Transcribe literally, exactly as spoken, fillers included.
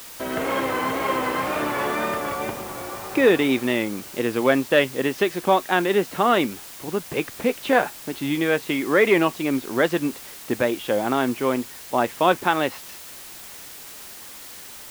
Good evening. It is a Wednesday, it is six o'clock, and it is time for The Big Picture, which is University Radio Nottingham's resident debate show, and I am joined by five panellists.